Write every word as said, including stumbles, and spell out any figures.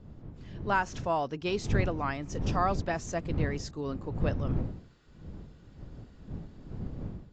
Last fall, the Gay Straight Alliance at Charles Best Secondary School in Coquitlam